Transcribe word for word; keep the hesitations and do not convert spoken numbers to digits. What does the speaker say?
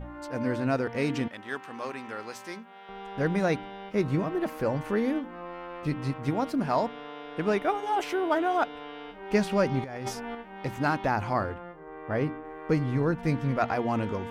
and there's another agent and you're promoting their listing, they're gonna be like, hey, do you want me to film for you? Do, do, do you want some help? They'd be like, oh, no, sure, why not? Guess what, you guys? It's not that hard, right? But you're thinking about, I want to go